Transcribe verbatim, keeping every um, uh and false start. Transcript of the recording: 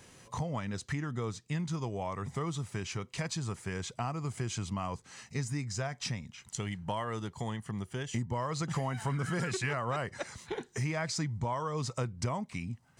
coin as Peter goes into the water, throws a fish hook, catches a fish out of the fish's mouth is the exact change. So he borrowed the coin from the fish? He borrows a coin from the fish. Yeah, right. He actually borrows a donkey